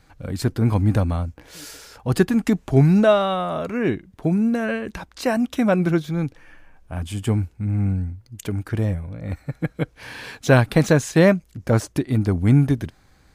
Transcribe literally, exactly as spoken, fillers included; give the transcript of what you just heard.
있었던 겁니다만 어쨌든 그 봄날을 봄날답지 않게 만들어주는 아주 좀, 음, 좀 그래요. 자, 캔사스의 Dust in the Wind